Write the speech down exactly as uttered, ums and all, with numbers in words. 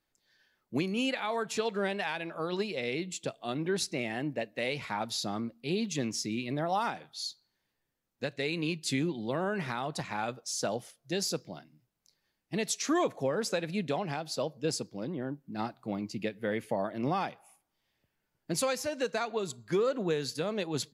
We need our children at an early age to understand that they have some agency in their lives, that they need to learn how to have self-discipline. And it's true, of course, that if you don't have self-discipline, you're not going to get very far in life. And so I said that that was good wisdom. It was